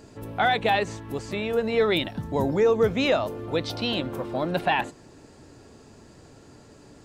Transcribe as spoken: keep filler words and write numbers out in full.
All right, guys, we'll see you in the arena, where we'll reveal which team performed the fastest.